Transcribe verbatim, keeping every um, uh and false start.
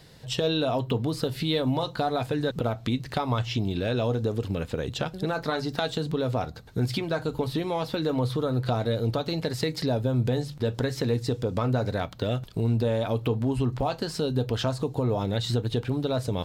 acel autobuz să fie măcar la fel de rapid ca mașinile, la ore de vârf mă refer aici, în a tranzita acest bulevard. În schimb, dacă construim o astfel de măsură în care în toate intersecțiile avem benzi de preselecție pe banda dreaptă, unde autobuzul poate să depășească coloana și să plece primul de la semafor,